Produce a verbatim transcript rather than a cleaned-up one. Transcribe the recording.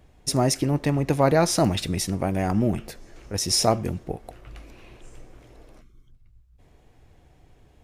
mas que não tem muita variação, mas também você não vai ganhar muito. Precisa saber um pouco.